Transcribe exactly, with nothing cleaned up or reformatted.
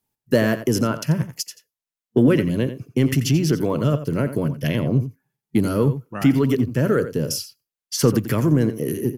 that is not taxed. Well, wait a minute. M P Gs are going up. They're not going down. You know, right. People are getting better at this. So the government